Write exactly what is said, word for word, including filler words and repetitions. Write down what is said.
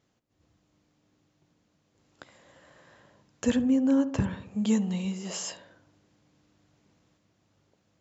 терминатор генезис